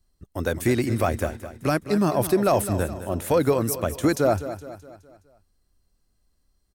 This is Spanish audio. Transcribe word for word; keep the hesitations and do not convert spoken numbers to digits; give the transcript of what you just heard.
Und empfehle ihn weiter. Bleib immer auf dem Laufenden und folge uns bei Twitter,